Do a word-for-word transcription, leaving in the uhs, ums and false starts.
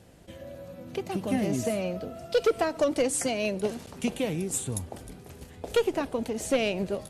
O que está acontecendo? O que está acontecendo? O que, que é isso? O que está acontecendo?